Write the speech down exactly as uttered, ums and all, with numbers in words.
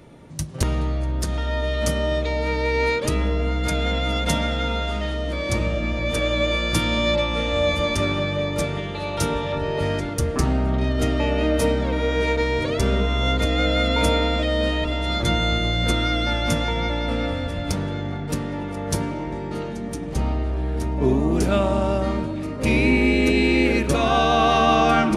Ora